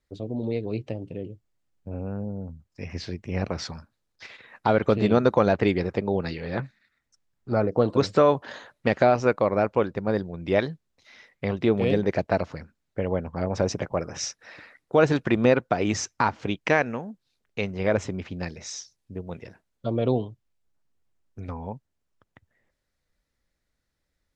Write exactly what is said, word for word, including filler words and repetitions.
que son como muy egoístas entre ellos. Mm, eso sí, tienes razón. A ver, Sí, continuando con la trivia, te tengo una yo, ¿ya? dale, cuéntame. Justo me acabas de acordar por el tema del mundial. El último mundial ¿Ok? de Qatar fue. Pero bueno, vamos a ver si te acuerdas. ¿Cuál es el primer país africano en llegar a semifinales de un mundial? Camerún. No,